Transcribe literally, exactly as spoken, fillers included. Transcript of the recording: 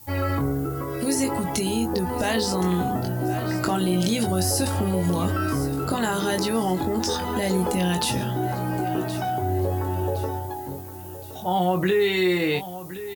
Vous écoutez De pages en monde, quand les livres se font voix, quand la radio rencontre la littérature. Tremblez!